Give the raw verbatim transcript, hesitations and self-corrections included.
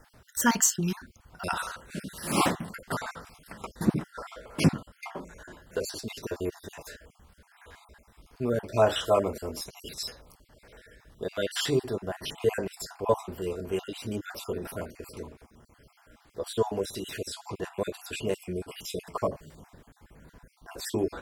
Zeig's mir. Ach. Das ist nicht der Rede wert. Nur ein paar Schrammen, sonst nichts. Wenn mein Schild und mein Speer nicht zerbrochen wären, wäre ich niemals vor dem Feind geflohen. Doch so musste ich versuchen, der Meute so schnell wie möglich zu entkommen. Dazu